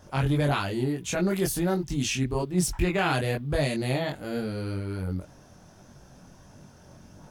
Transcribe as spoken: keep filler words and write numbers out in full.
arriverai, ci hanno chiesto in anticipo di spiegare bene eh,